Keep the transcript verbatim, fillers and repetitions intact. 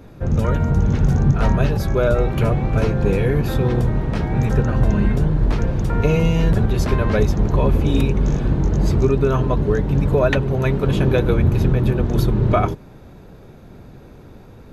North. Uh, might as well drop by there. So, nandito na ako ngayon. And I'm just gonna buy some coffee. Siguro doon ako mag-work. Hindi ko alam kung ngayon ko na siyang gagawin kasi medyo nabusog pa ako.